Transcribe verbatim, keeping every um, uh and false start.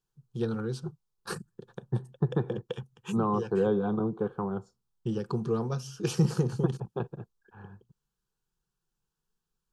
Y ya no regreso. Y No, ya, sería ya nunca jamás. y ya compro ambas.